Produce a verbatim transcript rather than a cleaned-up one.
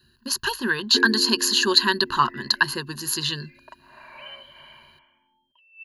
Miss Petheridge undertakes the shorthand department, I said with decision.